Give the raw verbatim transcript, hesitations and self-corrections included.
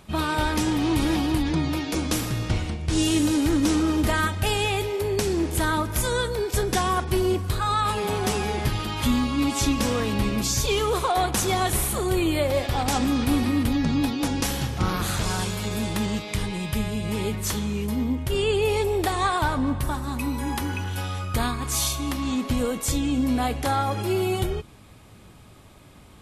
真爱交姻。